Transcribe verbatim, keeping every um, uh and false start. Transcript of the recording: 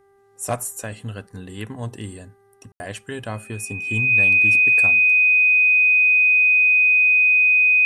Satzzeichen retten Leben und Ehen. Die Beispiele dafür sind hinlänglich bekannt.